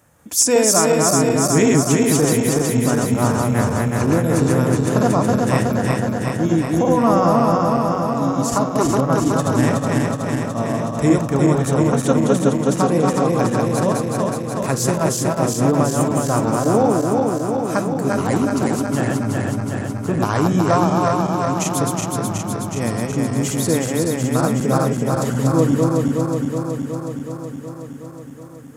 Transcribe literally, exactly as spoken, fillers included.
왜 여기 찾아봤는데 이 코로나 이 사태 일어나기 전에 대형 병원에서 이런 사례가 관련해서 발생할 수 있다 위험한 수다라고 한 그 나이가 있잖아요. 그 나이가 육십 세, 육십 세, 육십 세, 예, 육십 세 미만, 미만, 미만, 이런 이런 이런 이런 이런